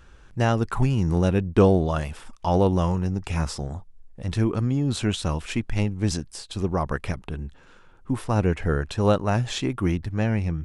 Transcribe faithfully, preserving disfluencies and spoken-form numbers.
Now the queen led a dull life, all alone in the castle, and to amuse herself she paid visits to the robber captain, who flattered her till at last she agreed to marry him.